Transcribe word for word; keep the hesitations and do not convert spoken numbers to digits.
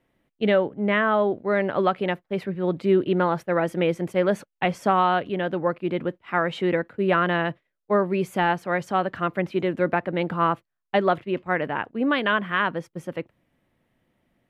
you know, now we're in a lucky enough place where people do email us their resumes and say, listen, I saw, you know, the work you did with Parachute or Kuyana or Recess, or I saw the conference you did with Rebecca Minkoff. I'd love to be a part of that. We might not have a specific